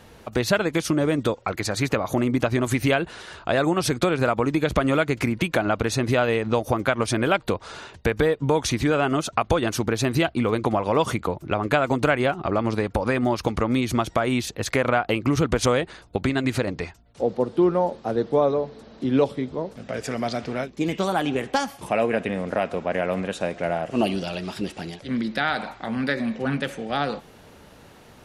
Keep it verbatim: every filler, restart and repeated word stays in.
A pesar de que es un evento al que se asiste bajo una invitación oficial, hay algunos sectores de la política española que critican la presencia de don Juan Carlos en el acto. P P, Vox y Ciudadanos apoyan su presencia y lo ven como algo lógico. La bancada contraria, hablamos de Podemos, Compromís, Más País, Esquerra e incluso el P S O E, opinan diferente. Oportuno, adecuado y lógico. Me parece lo más natural. Tiene toda la libertad. Ojalá hubiera tenido un rato para ir a Londres a declarar. No ayuda a la imagen de España. Invitar a un delincuente fugado